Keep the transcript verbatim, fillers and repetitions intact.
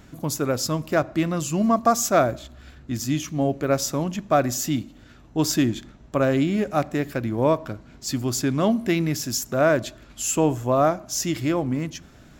em consideração que é apenas uma passagem. Existe uma operação de pare-sigue, ou seja, para ir até Carioca, se você não tem necessidade, só vá se realmente